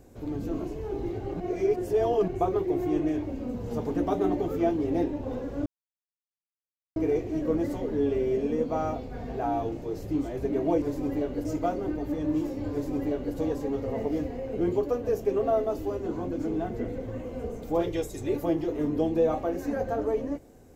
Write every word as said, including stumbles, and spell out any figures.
Tú mencionas, eh, Batman confía en él, o sea, porque Batman no confía ni en él. Y con eso le eleva la autoestima, es de que, güey, eso significa que si Batman confía en mí, eso significa que estoy haciendo el trabajo bien. Lo importante es que no nada más fue en el run de Green Lantern, fue en Justice League, fue en, en donde apareciera Kal Rayner.